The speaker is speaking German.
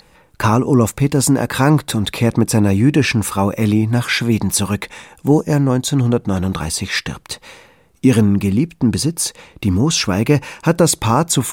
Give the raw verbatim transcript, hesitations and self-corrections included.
Karl Olof Petersen erkrankt und kehrt mit seiner jüdischen Frau Elli nach Schweden zurück, wo er neunzehnhundertneununddreißig stirbt. Ihren geliebten Besitz, die Moosschwaige, hat das Paar zuvor